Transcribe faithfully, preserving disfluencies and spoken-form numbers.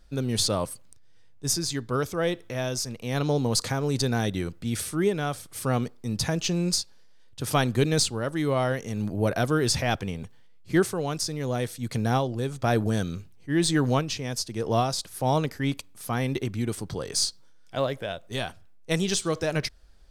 them yourself. This is your birthright as an animal most commonly denied you. Be free enough from intentions to find goodness wherever you are in whatever is happening. Here for once in your life, you can now live by whim. Here's your one chance to get lost, fall in a creek, find a beautiful place. I like that. Yeah. And he just wrote that in a... Tr-